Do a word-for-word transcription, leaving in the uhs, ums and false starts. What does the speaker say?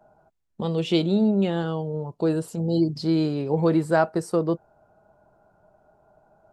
Uma nojeirinha, uma coisa assim meio de horrorizar a pessoa do